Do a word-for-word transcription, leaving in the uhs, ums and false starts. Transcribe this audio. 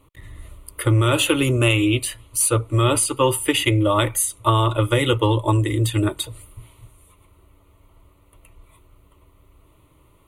Commercially made submersible fishing lights are available on the Internet.